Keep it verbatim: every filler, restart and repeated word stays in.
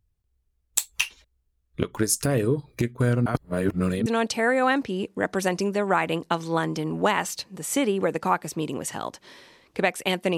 An Ontario M P representing the riding of London West, the city where the caucus meeting was held. Quebec's Anthony